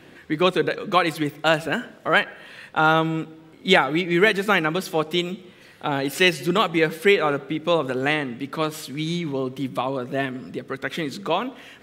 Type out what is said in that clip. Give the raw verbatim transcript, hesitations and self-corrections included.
We go to the, God is with us, huh? All right? Um, yeah, we, we read just now in Numbers fourteen, uh, it says, do not be afraid of the people of the land because we will devour them. Their protection is gone,